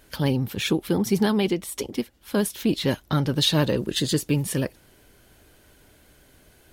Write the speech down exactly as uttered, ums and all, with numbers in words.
claim for short films, he's now made a distinctive first feature, Under the Shadow, which has just been selected